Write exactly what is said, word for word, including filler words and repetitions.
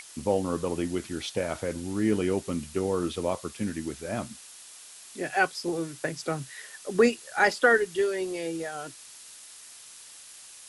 vulnerability with your staff had really opened doors of opportunity with them. Yeah, absolutely. Thanks, Don. We, I started doing a, uh,